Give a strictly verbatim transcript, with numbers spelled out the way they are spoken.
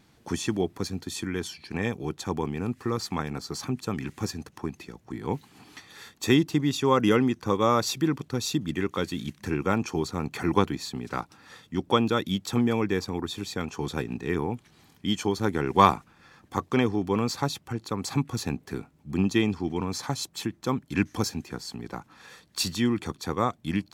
구십오 퍼센트 신뢰 수준의 오차 범위는 플러스 마이너스 삼 점 일 퍼센트포인트였고요. 제이티비씨와 리얼미터가 십일부터 십일일까지 이틀간 조사한 결과도 있습니다. 유권자 이천 명을 대상으로 실시한 조사인데요. 이 조사 결과 박근혜 후보는 사십팔 점 삼 퍼센트, 문재인 후보는 사십칠 점 일 퍼센트였습니다. 지지율 격차가 일